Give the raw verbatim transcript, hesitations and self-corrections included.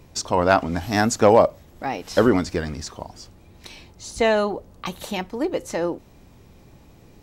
this call or that one, the hands go up. Right. Everyone's getting these calls. So I can't believe it. So